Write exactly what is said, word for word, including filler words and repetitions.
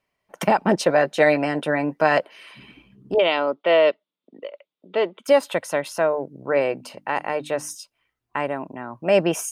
that much about gerrymandering, but you know, the the districts are so rigged. I, I just, I don't know. Maybe